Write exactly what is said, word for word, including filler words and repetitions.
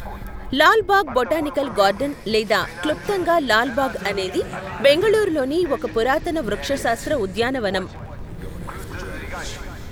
Lal Bagh botanical garden లేదా క్లుప్తంగా లాల్ బాగ్ అనేది బెంగళూరులోని ఒక పురాతన వృక్షశాస్త్ర ఉద్యానవనం.